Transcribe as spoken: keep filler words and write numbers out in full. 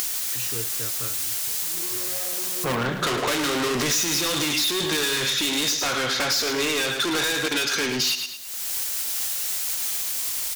Puis choisir à Paris. Ouais, comme quoi nos, nos décisions d'études euh, finissent par façonner euh, tout le reste de notre vie.